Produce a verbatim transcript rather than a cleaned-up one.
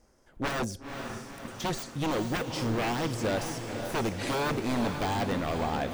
was just, you know, what drives us for the good and the bad in our lives.